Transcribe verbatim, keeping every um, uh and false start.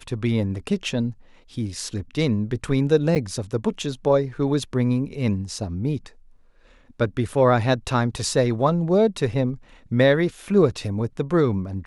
to be in the kitchen, he slipped in between the legs of the butcher's boy who was bringing in some meat. But before I had time to say one word to him, Mary flew at him with the broom and